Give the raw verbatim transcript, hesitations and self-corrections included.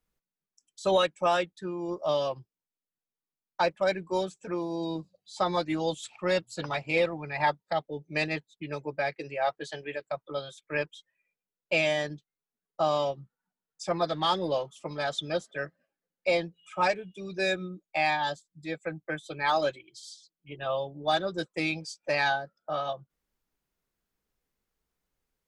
So I tried to, um, I try to go through some of the old scripts in my head when I have a couple of minutes, you know, go back in the office and read a couple of the scripts and um, some of the monologues from last semester and try to do them as different personalities. You know, one of the things that um,